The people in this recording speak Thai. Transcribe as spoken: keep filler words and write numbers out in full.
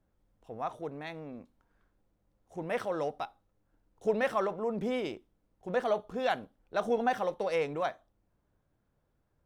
ผมว่าคุณแม่งคุณไม่เคารพอ่ะคุณไม่เคารพรุ่นพี่คุณไม่เคารพเพื่อนแล้วคุณก็ไม่เคารพตัวเองด้วย